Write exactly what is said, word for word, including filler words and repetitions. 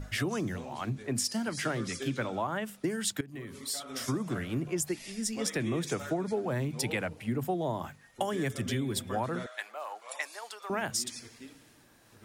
enjoying your lawn instead of trying to keep it alive, there's good news. TruGreen is the easiest and most affordable way to get a beautiful lawn. All you have to do is water and mow, and they'll do the rest.